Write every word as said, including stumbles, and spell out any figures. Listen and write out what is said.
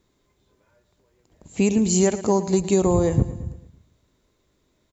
фильм зеркало для героя